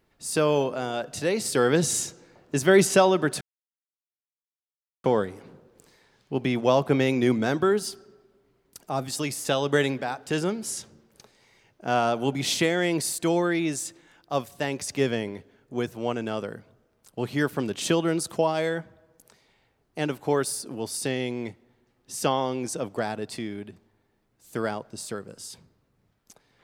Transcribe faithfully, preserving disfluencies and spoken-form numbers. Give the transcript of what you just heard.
So uh, today's service is very celebratory. We'll be welcoming new members, obviously celebrating baptisms. Uh, we'll be sharing stories of Thanksgiving with one another. We'll hear from the children's choir, and of course, we'll sing songs of gratitude throughout the service.